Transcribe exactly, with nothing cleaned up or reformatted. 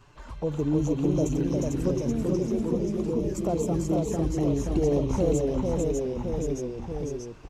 of the music industry. Start something, something,